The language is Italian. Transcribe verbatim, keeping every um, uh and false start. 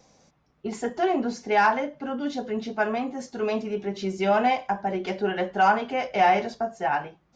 Il settore industriale produce principalmente strumenti di precisione, apparecchiature elettroniche e aerospaziali.